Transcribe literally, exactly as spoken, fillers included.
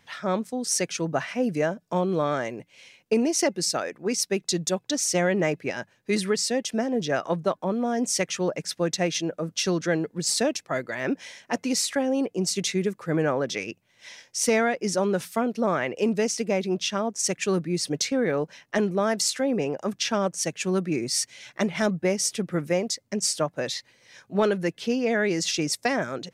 harmful sexual behaviour online. In this episode, we speak to Doctor Sarah Napier, who's Research Manager of the Online Sexual Exploitation of Children Research Program at the Australian Institute of Criminology. Sarah is on the front line investigating child sexual abuse material and live streaming of child sexual abuse and how best to prevent and stop it. One of the key areas she's found